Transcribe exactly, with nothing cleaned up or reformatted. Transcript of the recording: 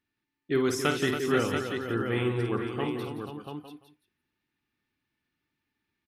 It was such a thrill, their veins were pumped.